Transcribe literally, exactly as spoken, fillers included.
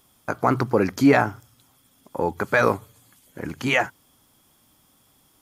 ¿A cuánto por el Kia? ¿O qué pedo? El Kia.